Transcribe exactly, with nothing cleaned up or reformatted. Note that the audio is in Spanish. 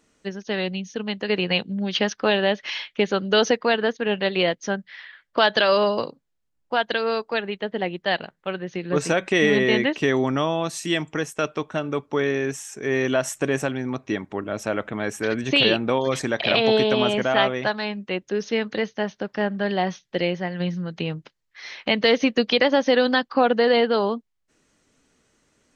Por eso se ve un instrumento que tiene muchas cuerdas, que son doce cuerdas, pero en realidad son cuatro, cuatro cuerditas de la guitarra, por decirlo O así. sea ¿Sí me que, entiendes? que uno siempre está tocando pues eh, las tres al mismo tiempo. la- O sea, lo que me decías dicho que Sí, habían dos y la que era un poquito más grave. exactamente. Tú siempre estás tocando las tres al mismo tiempo. Entonces, si tú quieres hacer un acorde de do,